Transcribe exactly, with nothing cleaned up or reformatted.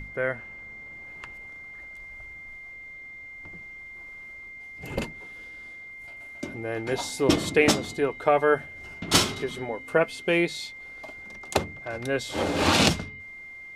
there. And then this little stainless steel cover gives you more prep space. And this